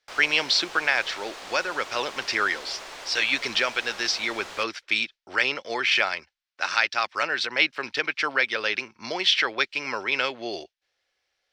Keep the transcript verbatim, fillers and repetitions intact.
Premium Supernatural weather repellent materials, so you can jump into this year with both feet, rain or shine. The high top runners are made from temperature regulating, moisture wicking merino wool.